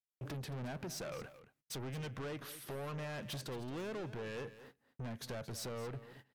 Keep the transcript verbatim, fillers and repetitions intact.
into an episode. So we're going to break format just a little bit next episode